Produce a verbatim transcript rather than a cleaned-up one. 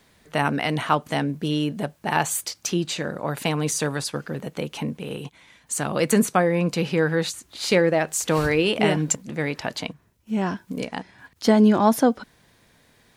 them and help them be the best teacher or family service worker that they can be. So it's inspiring to hear her share that story yeah. and very touching. Yeah. Yeah. Jen, you also